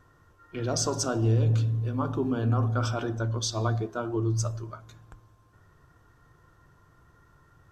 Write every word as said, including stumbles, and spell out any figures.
Erasotzaileek emakumeen aurka jarritako salaketa gurutzatuak.